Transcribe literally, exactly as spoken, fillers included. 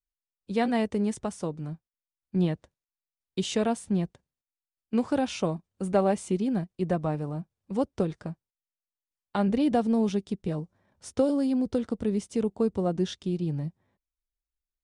Я на это не способна. Нет. Еще раз нет. Ну хорошо, сдалась Ирина и добавила, вот только. Андрей давно уже кипел, стоило ему только провести рукой по лодыжке Ирины.